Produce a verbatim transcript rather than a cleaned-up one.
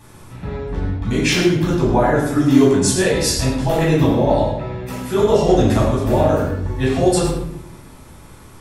Make sure you put the wire through the open space and plug it in the wall. Fill the holding cup with water. It holds a